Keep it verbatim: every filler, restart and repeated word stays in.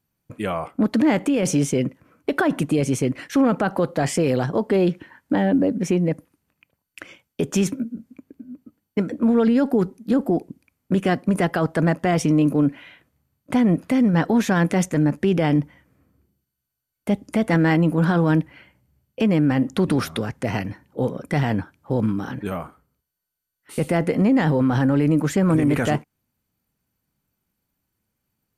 Jaa. Mutta mä tiesin sen. Ja kaikki tiesi sen. Sun on pakko ottaa seela. Okei, mä, mä sinne. Et siis, mulla oli joku, joku mikä, mitä kautta mä pääsin niin kuin, tämän, tämän mä osaan, tästä mä pidän. Tätä mä niin kuin haluan enemmän tutustua tähän, tähän hommaan. Jaa. Ja tämä nenähommahan oli niin kuin semmoinen, niin että... Sun...